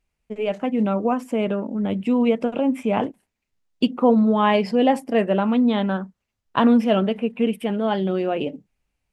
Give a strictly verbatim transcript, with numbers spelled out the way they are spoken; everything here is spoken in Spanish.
ese día cayó un aguacero, una lluvia torrencial, y como a eso de las tres de la mañana anunciaron de que Cristian Nodal no iba a ir.